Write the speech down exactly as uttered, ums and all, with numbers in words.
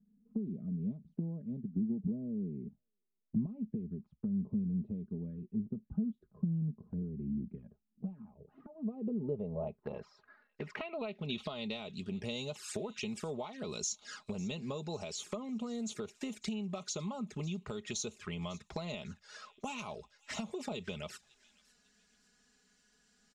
Free on the App Store and Google Play. My favorite spring cleaning takeaway is the post-clean clarity you get. Wow, how have I been living like this? It's kind of like when you find out you've been paying a fortune for wireless, when Mint Mobile has phone plans for fifteen bucks a month when you purchase a three-month plan. Wow, how have I been a